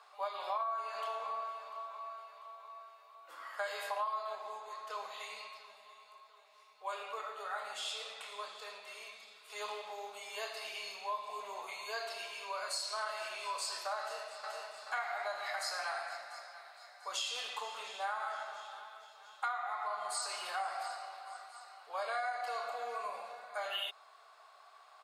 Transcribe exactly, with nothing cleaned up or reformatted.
والغاية فإفراده بالتوحيد والبعد عن الشرك والتنديد في ربوبيته وألوهيته وأسمائه وصفاته أعلى الحسنات، والشرك بالله أعظم السيئات. ولا تكون